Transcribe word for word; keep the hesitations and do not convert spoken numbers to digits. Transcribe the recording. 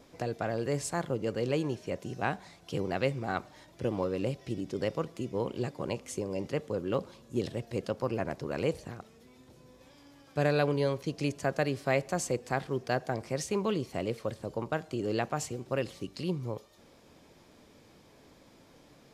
para el desarrollo de la iniciativa que, una vez más, promueve el espíritu deportivo, la conexión entre pueblos y el respeto por la naturaleza. Para la Unión Ciclista Tarifa, esta sexta ruta Tánger simboliza el esfuerzo compartido y la pasión por el ciclismo.